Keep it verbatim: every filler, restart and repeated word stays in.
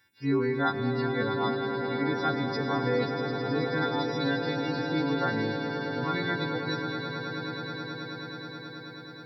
ဗွီအိုအေကမြင်ကြားခဲ့တာပါ။ဒီကနေ့စတင်ကျင်းပမယ့်အမေရိကန်-အာဆီယံထိပ်သီးအစည်းအဝေးကနေမြန်မာနိုင်ငံဒီမိုကရေစီ